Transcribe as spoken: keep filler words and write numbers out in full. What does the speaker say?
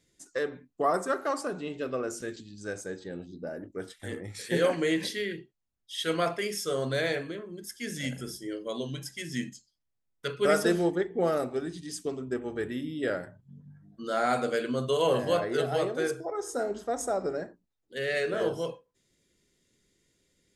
É quase uma calça jeans de adolescente de dezessete anos de idade, praticamente. Realmente chama atenção, né? É meio- muito esquisito, assim, é um valor muito esquisito. Até por Para isso, eu- devolver quando? Ele te disse quando ele devolveria. nada, velho. Mandou, ó, eu É, vou, aí, eu vou aí é uma até. exploração disfarçada, né? É, não, eu É, vou,